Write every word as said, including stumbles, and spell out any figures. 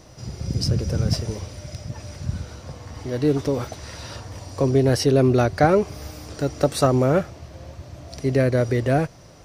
bisa kita lihat sini. Jadi untuk kombinasi lem belakang tetap sama, tidak ada beda.